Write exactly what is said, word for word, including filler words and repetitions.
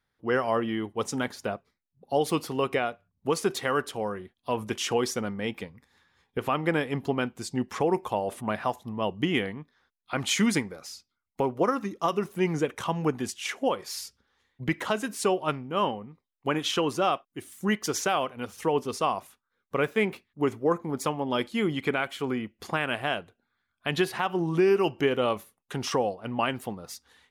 where are you? What's the next step? Also to look at what's the territory of the choice that I'm making. If I'm going to implement this new protocol for my health and well-being, I'm choosing this. But what are the other things that come with this choice? Because it's so unknown, when it shows up, it freaks us out and it throws us off. But I think with working with someone like you, you can actually plan ahead and just have a little bit of control and mindfulness.